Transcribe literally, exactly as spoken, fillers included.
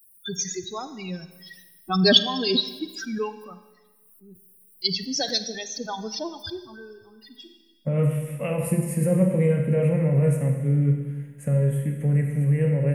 que tu fais toi, mais euh, l'engagement est, est plus long, quoi. Et du coup, ça t'intéresserait d'en refaire après, dans le, dans le futur? Euh, alors c'est c'est sympa pour gagner un peu d'argent, mais en vrai c'est un peu, ça, pour découvrir, mais en vrai